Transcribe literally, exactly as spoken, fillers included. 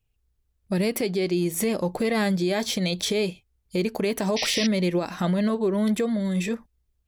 Oretegyerize oku erangi ya kinekye erikureetaho okushemererwa hamwe n'oburungi omu nju?